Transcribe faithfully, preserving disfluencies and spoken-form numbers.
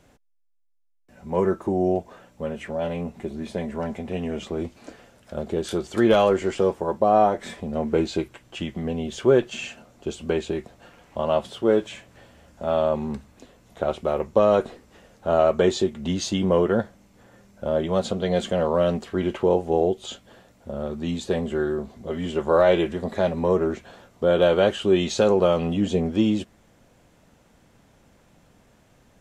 motor cool when it's running, because these things run continuously. Okay, so three dollars or so for a box, you know, basic cheap mini switch, just a basic on-off switch. Um, costs about a buck. Uh, basic D C motor. Uh, you want something that's going to run three to twelve volts. Uh, these things are, I've used a variety of different kind of motors, but I've actually settled on using these.